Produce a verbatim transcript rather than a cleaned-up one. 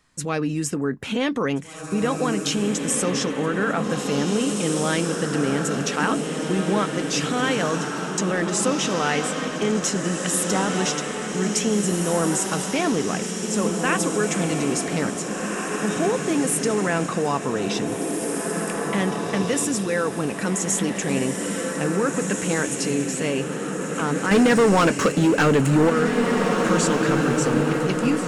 That's why we use the word pampering. We don't want to change the social order of the family in line with the demands of the child. We want the child to learn to socialize into the established routines and norms of family life. So that's what we're trying to do as parents. The whole thing is still around cooperation. And, and this is where, when it comes to sleep training, I work with the parents to say, um, I never want to put you out of your personal comfort zone. If, if you